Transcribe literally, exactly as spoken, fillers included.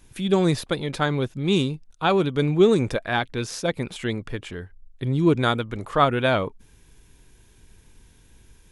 If you'd only spent your time with me, I would have been willing to act as second-string pitcher, and you would not have been crowded out.